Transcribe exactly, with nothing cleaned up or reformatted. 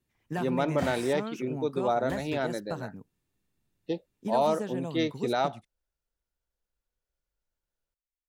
ये L'armée मन des बना liया कि singes ou इनको encore दोबारा Las नहीं आने Vegas देना है, Parano. ठीक? Il और envisage alors उनके une grosse खिलाफ production